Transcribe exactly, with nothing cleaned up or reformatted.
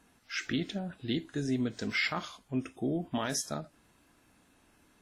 Später lebte sie mit dem Schach- und Go-Meister